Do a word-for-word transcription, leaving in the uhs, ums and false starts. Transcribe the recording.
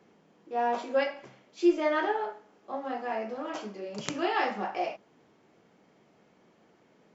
ya she going she's another oh-my-god I don't know what she doing she going out with her ex